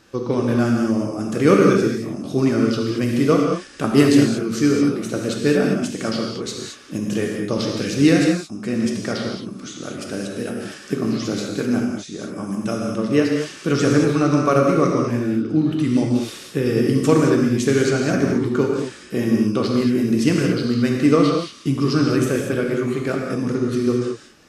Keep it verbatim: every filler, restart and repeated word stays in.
Con el año anterior, es decir, en junio de dos mil veintidós, también se han reducido las listas de espera, en este caso pues entre dos y tres días, aunque en este caso pues, la lista de espera de consultas externas sí ha aumentado en dos días, pero si hacemos una comparativa con el último eh, informe del Ministerio de Sanidad que publicó en, dos mil, en diciembre de dos mil veintidós, incluso en la lista de espera quirúrgica hemos reducido